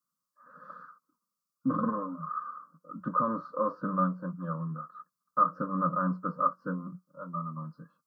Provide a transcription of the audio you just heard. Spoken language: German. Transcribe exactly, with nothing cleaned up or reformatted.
Du kommst aus dem neunzehnten Jahrhundert. achtzehnhunderteins bis achtzehnhundertneunundneunzig.